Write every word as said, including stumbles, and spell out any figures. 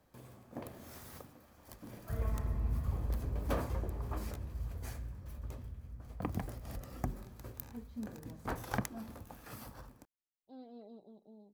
Ừ, ừ, ừ, ừ, ừ.